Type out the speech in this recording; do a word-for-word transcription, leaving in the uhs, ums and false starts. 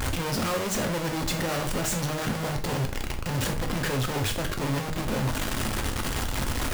He was always at liberty to go if lessons were not neglected, and if the book and codes were respectfully read.